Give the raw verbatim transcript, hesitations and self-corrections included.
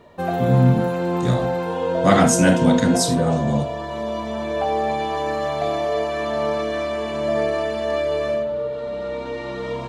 Ähm, ja, war ganz nett, mal kennenzulernen, aber